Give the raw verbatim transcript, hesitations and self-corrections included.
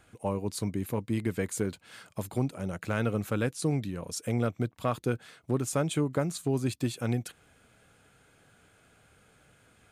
Euro zum B V B gewechselt. Aufgrund einer kleineren Verletzung, die er aus England mitbrachte, wurde Sancho ganz vorsichtig an den